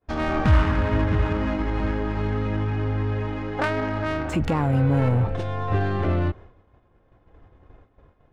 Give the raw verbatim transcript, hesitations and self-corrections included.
To Gary Moore.